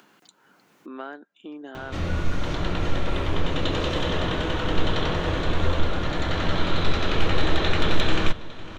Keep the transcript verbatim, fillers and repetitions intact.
من این همه